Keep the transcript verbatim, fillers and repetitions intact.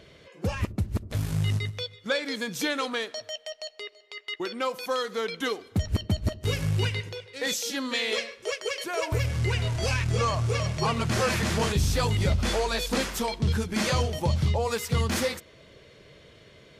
Ladies and gentlemen, with no further ado, it's your man. Look, I'm the perfect one to show ya. All that slick talking could be over. All it's gonna take